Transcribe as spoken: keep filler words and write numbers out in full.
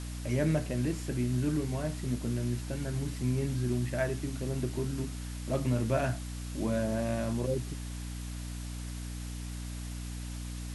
ايام ما كان لسه بينزلوا المواسم وكنا بنستنى الموسم ينزل ومش عارف ايه والكلام ده كله. راجنر بقى ومراته.